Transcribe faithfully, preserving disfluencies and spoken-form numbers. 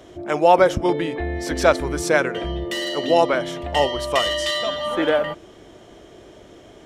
And Wabash will be successful this Saturday. And Wabash always fights. See that?